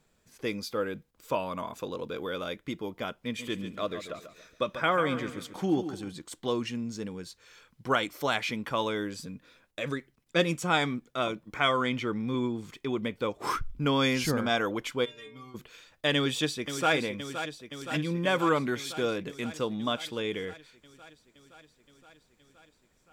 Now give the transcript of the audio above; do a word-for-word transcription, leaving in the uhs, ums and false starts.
things started falling off a little bit, where like people got interested, interested in, in other, other stuff. stuff. But Power, Power Rangers, Rangers was cool because cool. it was explosions and it was bright flashing colors, and every anytime a Power Ranger moved, it would make the noise sure. no matter which way they moved. And it was just exciting. It was just, it was just exciting. And you never understood until much later